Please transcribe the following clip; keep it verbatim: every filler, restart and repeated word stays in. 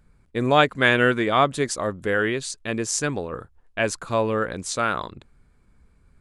In like manner, the objects are various and dissimilar as color and sound.